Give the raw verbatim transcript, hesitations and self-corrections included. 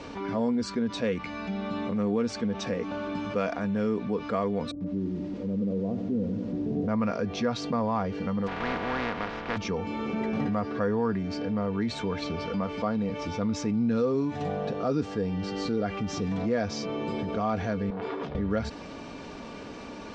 how long it's going to take. I don't know what it's going to take, but I know what God wants to do, and I'm going to lock in, and I'm going to adjust my life, and I'm going to reorient my schedule and my priorities and my resources and my finances. I'm going to say no to other things so that I can say yes to God having a rest.